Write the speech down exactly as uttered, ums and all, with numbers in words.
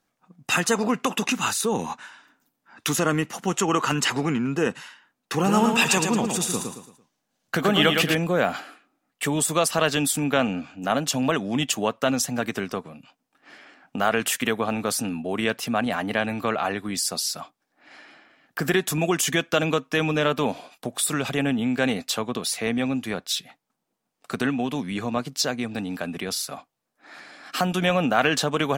발자국을 똑똑히 봤어. 두 사람이 폭포 쪽으로 간 자국은 있는데 돌아 나온 발자국은 없었어. 그건 이렇게 된 거야. 교수가 사라진 순간 나는 정말 운이 좋았다는 생각이 들더군. 나를 죽이려고 한 것은 모리아티만이 아니라는 걸 알고 있었어. 그들의 두목을 죽였다는 것 때문에라도 복수를 하려는 인간이 적어도 세 명은 되었지. 그들 모두 위험하기 짝이 없는 인간들이었어. 한두 명은 나를 잡으려고